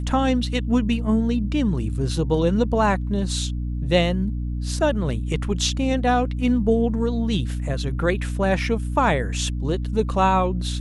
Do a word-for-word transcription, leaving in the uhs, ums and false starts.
times it would be only dimly visible in the blackness. Then, suddenly, it would stand out in bold relief as a great flash of fire split the clouds.